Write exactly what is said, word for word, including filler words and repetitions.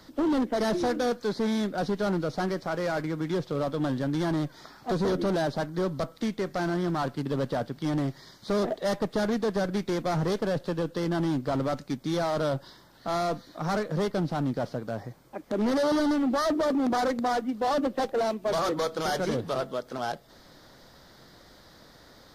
ਉਹ ਮਿਲ ਕੈਸਟ ਤੁਸੀਂ ਅਸੀਂ ਤੁਹਾਨੂੰ ਦੱਸਾਂਗੇ ਸਾਰੇ ਆਡੀਓ ਵੀਡੀਓ ਸਟੋਰਾਂ ਤੋਂ ਮਿਲ ਜਾਂਦੀਆਂ ਨੇ ਤੁਸੀਂ ਉੱਥੋਂ ਲੈ ਸਕਦੇ ਹੋ ਬੱਤੀ ਟੇਪਾਂ ਇਹਨਾਂ ਦੀਆਂ ਮਾਰਕੀਟ ਦੇ ਵਿੱਚ ਆ ਚੁੱਕੀਆਂ ਨੇ ਸੋ ਇੱਕ ਚੜ੍ਹਦੀ ਤੋਂ ਚੜ੍ਹਦੀ ਟੇਪ ਆ ਹਰੇਕ ਰਸਤੇ ਦੇ ਉੱਤੇ ਇਹਨਾਂ ਨੇ ਗੱਲਬਾਤ ਕੀਤੀ ਆ ਔਰ हर हरेक इंसान नहीं कर सकता है। अच्छा मेरे वालों ने बहुत बहुत मुबारकबाद जी बहुत अच्छा कलाम पढ़ा बहुत बहुत धन्यवाद जी बहुत बहुत धन्यवाद।